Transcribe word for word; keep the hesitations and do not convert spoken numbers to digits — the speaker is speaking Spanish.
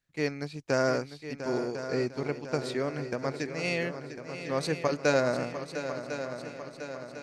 que necesitas, tipo, eh, tu reputación necesitas mantener, no hace falta